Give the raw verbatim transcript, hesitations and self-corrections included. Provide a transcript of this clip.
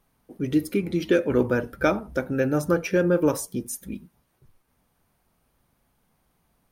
Vždycky když jde o Robertka, tak nenaznačujeme vlastnictví.